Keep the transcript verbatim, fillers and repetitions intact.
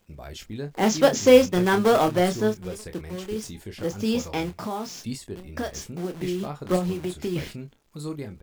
Beispiele. Experts say the number of vessels to police the seas and costs would be prohibitive.